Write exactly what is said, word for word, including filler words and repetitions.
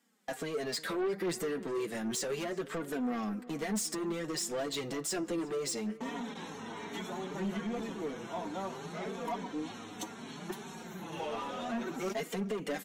athlete, and his co-workers didn't believe him, so he had to prove them wrong. He then stood near this ledge and did something amazing. I think they definitely